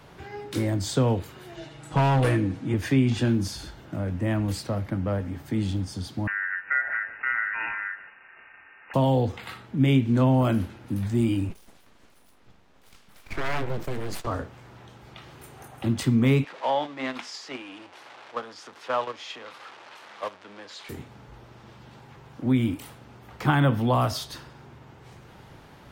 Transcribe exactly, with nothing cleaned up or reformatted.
And so Paul in Ephesians, uh, Dan was talking about Ephesians this morning. Paul made known the joy within his heart, and to make all men see what is the fellowship of the mystery. We kind of lost